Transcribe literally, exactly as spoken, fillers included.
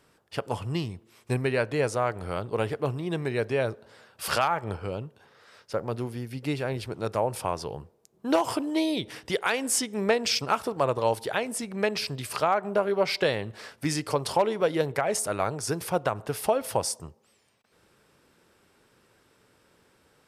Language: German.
Ich habe noch nie einen Milliardär sagen hören, oder ich habe noch nie einen Milliardär fragen hören, sag mal du, wie, wie gehe ich eigentlich mit einer Downphase um? Noch nie! Die einzigen Menschen, achtet mal darauf, die einzigen Menschen, die Fragen darüber stellen, wie sie Kontrolle über ihren Geist erlangen, sind verdammte Vollpfosten.